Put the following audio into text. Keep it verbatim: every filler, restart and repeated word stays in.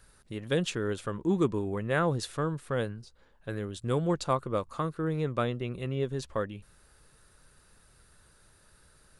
The adventurers from Oogaboo were now his firm friends, and there was no more talk about conquering and binding any of his party.